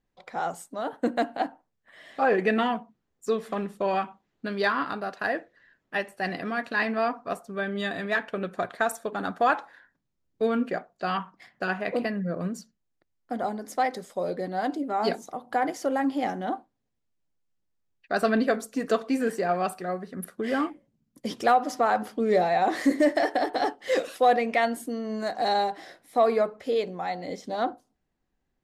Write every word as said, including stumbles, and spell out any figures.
Podcast, ne? Voll, genau. So von vor einem Jahr, anderthalb, als deine Emma klein war, warst du bei mir im Jagdhunde-Podcast vor einer Port. Und ja, da, daher Und, kennen wir uns. und auch eine zweite Folge, ne? Die war Ja, jetzt auch gar nicht so lang her, ne? ich weiß aber nicht, ob es die, doch dieses Jahr war, es glaube ich, im Frühjahr. Ich glaube, es war im Frühjahr, ja. Vor den ganzen äh, V J P, meine ich, ne?